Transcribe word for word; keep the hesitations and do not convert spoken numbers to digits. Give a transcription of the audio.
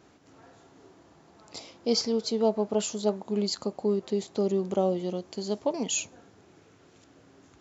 если у тебя попрошу загуглить какую то историю браузера ты запомнишь